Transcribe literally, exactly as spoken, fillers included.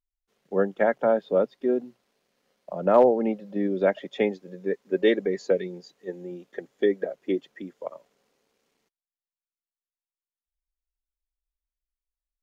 We're in Cacti, so that's good. Uh, now what we need to do is actually change the, the database settings in the config dot P H P file.